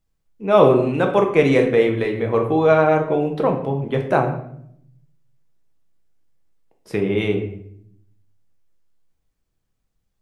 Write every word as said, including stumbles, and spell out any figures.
No, una porquería el Beyblade. Mejor jugar con un trompo. Ya está. Sí.